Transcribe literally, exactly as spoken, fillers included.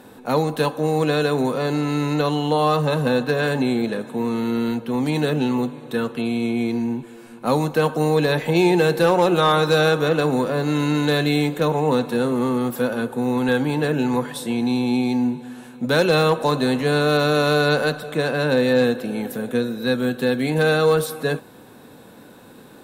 أو تقول لو أن الله هداني لكنت من المتقين أو تقول حين ترى العذاب لو أن لي كرة فأكون من المحسنين بلى قد جاءتك آياتي فكذبت بها واستكبرت